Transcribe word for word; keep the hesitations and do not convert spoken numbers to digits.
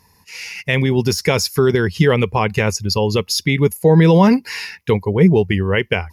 And we will discuss further here on the podcast. It is always up to speed with Formula One. Don't go away. We'll be right back.